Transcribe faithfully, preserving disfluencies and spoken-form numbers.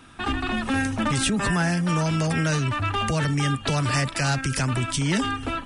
វិទ្យុខ្មែរនាំមកនៅព័ត៌មានទាន់ហេតុការណ៍ពីកម្ពុជា